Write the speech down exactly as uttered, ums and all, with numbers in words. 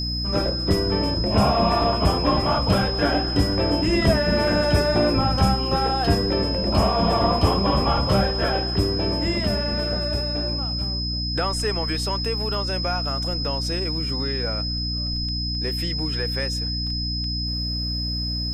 Dansez, mon vieux, sentez-vous dans un bar en train de danser et vous jouez là. Les filles bougent les fesses.